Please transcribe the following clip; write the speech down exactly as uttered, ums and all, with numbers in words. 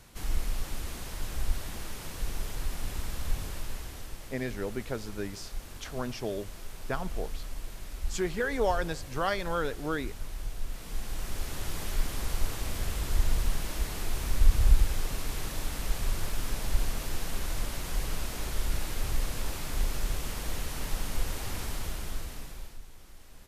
in Israel because of these torrential downpours. So here you are in this dry and weary